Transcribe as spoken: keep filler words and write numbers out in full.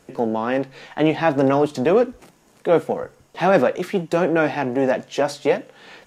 mind and you have the knowledge to do it, go for it. However, if you don't know how to do that just yet,